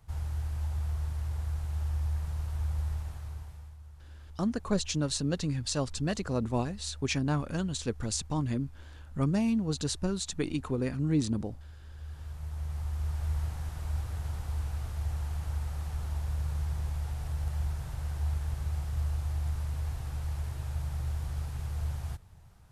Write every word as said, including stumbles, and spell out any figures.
On the question of submitting himself to medical advice, which I now earnestly pressed upon him, Romayne was disposed to be equally unreasonable.